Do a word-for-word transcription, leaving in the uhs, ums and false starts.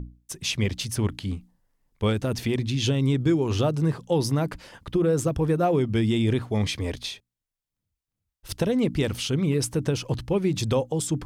śmierci córki. Poeta twierdzi, że nie było żadnych oznak, które zapowiadałyby jej rychłą śmierć. W terenie pierwszym jest też odpowiedź do osób